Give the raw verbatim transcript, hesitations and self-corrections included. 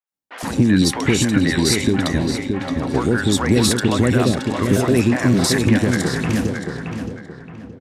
This portion of the escape tunnel, workers race to light up before the ends conductor.